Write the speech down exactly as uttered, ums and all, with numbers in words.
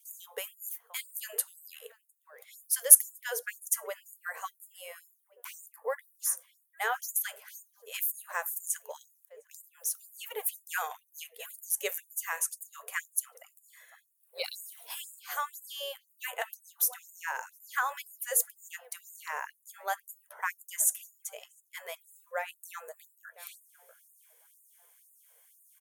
space inventory. So this goes back to when they're helping you pack your orders. Now it's just like, if you have physical items, even if you don't, you can just give them a task to go count something. Yes. Hey, how many items do we have? How many of this product do we have? And let them practice counting, and then you write down the number.